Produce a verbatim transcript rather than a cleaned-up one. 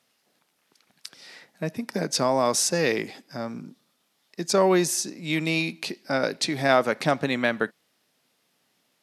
And I think that's all I'll say. Um, it's always unique uh, to have a company member